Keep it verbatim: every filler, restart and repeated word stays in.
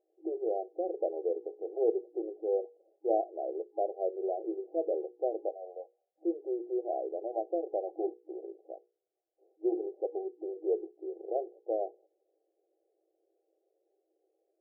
Kyseään kartanoverkoston muodostumiseen, ja näille parhaimmillaan yli sadalle kartanolle syntyikin aivan oma kartanokulttuurinsa. Juhlissa puhuttiin tietysti ranskaa,